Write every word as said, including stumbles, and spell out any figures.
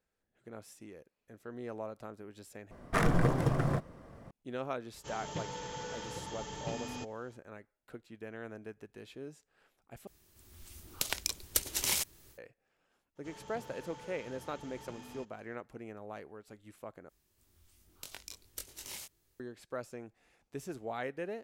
who can now see it. And for me, a lot of times it was just saying, you know how I just stacked, like I just swept all the floors and I cooked you dinner and then did the dishes. I felt okay. Like express that. It's okay. And it's not to make someone feel bad. You're not putting in a light where it's like you fucking up. You're expressing, this is why I did it.